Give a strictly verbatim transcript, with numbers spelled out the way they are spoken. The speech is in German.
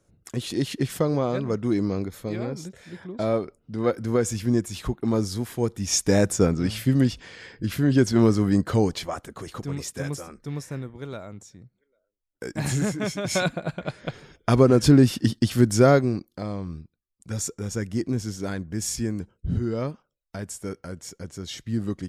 Ich, ich, ich fange mal an, ja. weil du eben angefangen ja, hast. Leg, leg los. Uh, du, du weißt, ich bin jetzt, ich gucke immer sofort die Stats an. So, ich fühle mich, ich fühle mich jetzt immer so wie ein Coach. Warte, ich gucke mal die Stats du musst, an. Du musst deine Brille anziehen. Aber natürlich, ich, ich würde sagen, ähm, das, das Ergebnis ist ein bisschen höher, als, da, als, als das Spiel wirklich